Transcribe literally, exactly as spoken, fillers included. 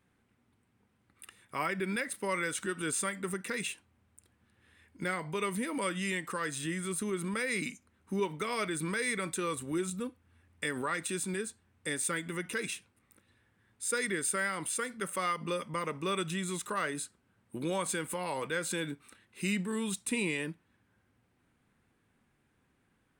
All right, the next part of that scripture is sanctification. Now, but of him are ye in Christ Jesus, who is made, who of God is made unto us wisdom and righteousness and sanctification. Say this, say I'm sanctified by the blood of Jesus Christ once and for all. That's in Hebrews ten,